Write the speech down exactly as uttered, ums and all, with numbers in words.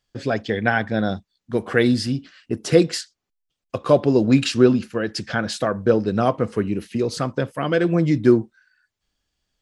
like you're not going to go crazy. It takes a couple of weeks really for it to kind of start building up and for you to feel something from it. And when you do,